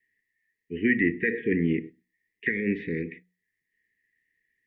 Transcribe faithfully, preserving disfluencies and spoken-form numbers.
Rue des Tacreniers, quarante-cinq,